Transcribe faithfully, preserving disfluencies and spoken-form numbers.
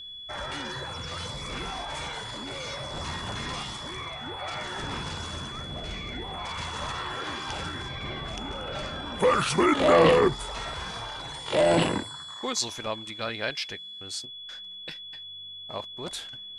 Verschwindet! Cool, so viel haben die gar nicht einstecken müssen. Auch gut.